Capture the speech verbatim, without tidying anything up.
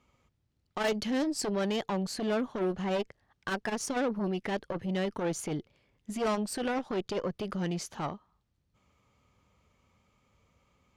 অধ্যয়ন সুমনে অংশুলৰ সৰু ভায়েক আকাশৰ ভূমিকাত অভিনয় কৰিছিল, যি অংশুলৰ সৈতে অতি ঘনিষ্ঠ।